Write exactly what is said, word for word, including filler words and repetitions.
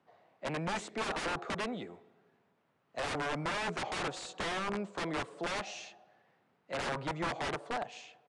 and a new spirit I will put in you. And I will remove the heart of stone from your flesh, and I will give you a heart of flesh.